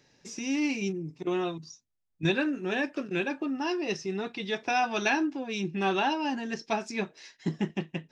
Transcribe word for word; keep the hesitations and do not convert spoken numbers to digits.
Sí, y- pero bueno, no era, no era con, no era con naves, sino que yo estaba volando y nadaba en el espacio.